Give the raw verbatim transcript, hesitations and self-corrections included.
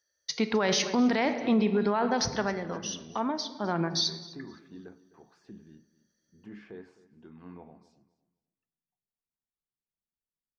Constitueix un dret individual dels treballadors, homes o dones. Théophile pour Sylvie, duchesse de Montmorency.